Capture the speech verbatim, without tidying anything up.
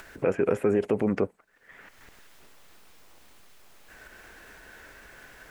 hasta hasta cierto punto.